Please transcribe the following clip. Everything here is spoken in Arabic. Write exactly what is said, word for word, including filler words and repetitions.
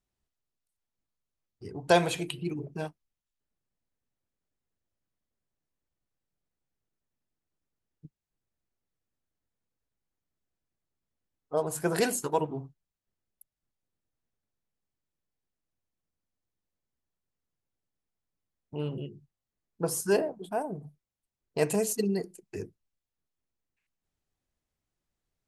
وبتعمل مشاكل كتير وبتاع. اه بس كانت غلسه برضه. مم. بس مش عارف، يعني تحس ان